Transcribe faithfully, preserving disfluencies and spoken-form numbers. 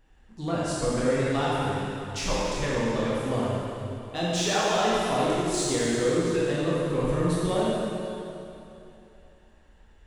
Less barbarian laughter choked Harold like a flood. And shall I fight with scarecrows that may look Gotham's blood?